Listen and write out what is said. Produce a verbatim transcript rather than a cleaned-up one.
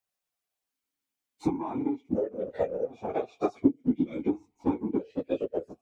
Zum Wahlrecht gelten im Kanonischen Recht des Frühmittelalters zwei unterschiedliche Begriffe.